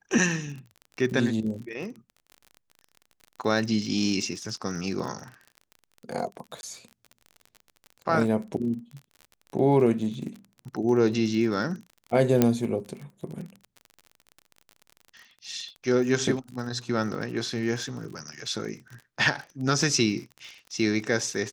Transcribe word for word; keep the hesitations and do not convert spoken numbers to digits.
¿Qué tal? Y ¿Eh? ¿Cuál G G? Si estás conmigo. ah, poco sí. Pa- Ay, era puro, puro G G. Puro G G, ¿va? Ah, ya nació el otro. Qué bueno. Yo, yo soy Sí. muy bueno esquivando, ¿eh? Yo soy, yo soy muy bueno. Yo soy. No sé si, si ubicas este